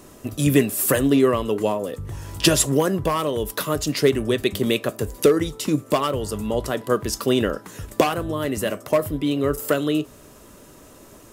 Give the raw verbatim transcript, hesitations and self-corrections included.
even friendlier on the wallet. Just one bottle of concentrated Whippet can make up to thirty-two bottles of multi-purpose cleaner. Bottom line is that apart from being earth friendly,